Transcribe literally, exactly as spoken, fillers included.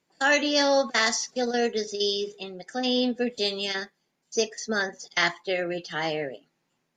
cardiovascular disease in McLean, Virginia, six months after retiring.